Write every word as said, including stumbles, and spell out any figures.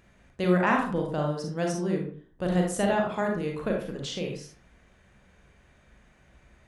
They were affable fellows and resolute, but had set out hardly equipped for the chase.